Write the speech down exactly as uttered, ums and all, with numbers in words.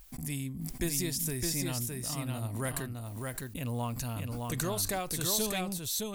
The busiest the they've busiest seen on, they've seen on, on, record, on uh, record in a long time. In a long the Girl Scouts, the Girl Scouts are suing.